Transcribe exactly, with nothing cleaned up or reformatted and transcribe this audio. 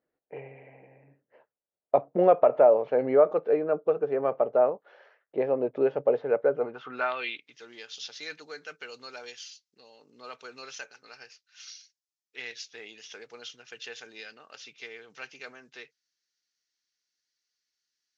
Eh, ap un apartado, o sea, en mi banco hay una cosa que se llama apartado, que es donde tú desapareces la plata, metes a un lado y y te olvidas. O sea, sigue en tu cuenta, pero no la ves, no no la puedes no la sacas, no la ves. Este, y le pones una fecha de salida, ¿no? Así que prácticamente